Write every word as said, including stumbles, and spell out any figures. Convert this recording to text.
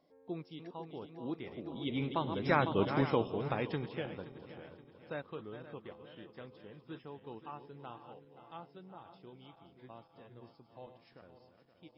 共计超过 五点五亿英镑的价格出售红白证券的股权。在克伦特表示将全资收购阿森纳后，阿森纳球迷组织 Arsenal Support Trust